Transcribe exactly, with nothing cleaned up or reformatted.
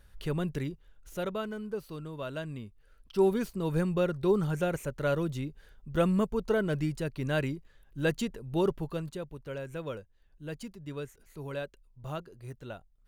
मुख्यमंत्री सर्बानंद सोनोवालांनी चोवीस नोव्हेंबर दोन हजार सतरा रोजी ब्रह्मपुत्रा नदीच्या किनारी लचित बोरफुकनच्या पुतळ्याजवळ 'लचित दिवस' सोहळ्यात भाग घेतला.